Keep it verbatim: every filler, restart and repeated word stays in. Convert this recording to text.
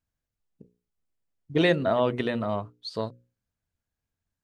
جلين اه جلين اه بالظبط.